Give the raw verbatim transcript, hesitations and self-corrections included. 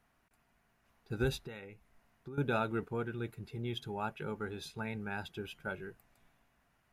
To this day, Blue Dog reportedly continues to watch over his slain master's treasure.